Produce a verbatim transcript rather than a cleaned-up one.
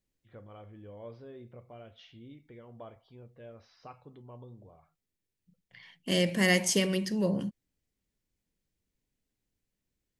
Dica maravilhosa, ir para Paraty, pegar um barquinho até Saco do Mamanguá. É, Paraty é muito bom.